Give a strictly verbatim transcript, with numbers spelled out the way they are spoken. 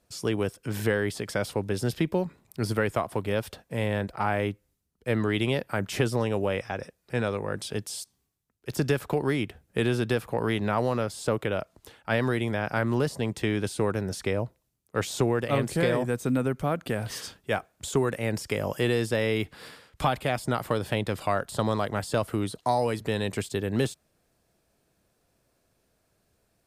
with very successful business people. It was a very thoughtful gift, and I am reading it. I'm chiseling away at it. In other words, it's it's a difficult read. It is a difficult read, and I want to soak it up. I am reading that. I'm listening to The Sword and the Scale, or Sword and okay, Scale. Okay, that's another podcast. Yeah, Sword and Scale. It is a podcast not for the faint of heart. Someone like myself who's always been interested in mystery.